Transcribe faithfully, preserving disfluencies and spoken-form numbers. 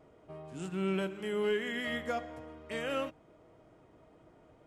Just let me wake up in